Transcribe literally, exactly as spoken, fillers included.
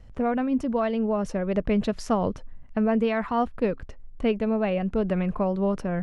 Throw them into boiling water with a pinch of salt, and when they are half cooked, take them away and put them in cold water.